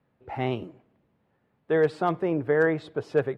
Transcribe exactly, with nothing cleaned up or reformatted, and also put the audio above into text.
pain. There is something very specific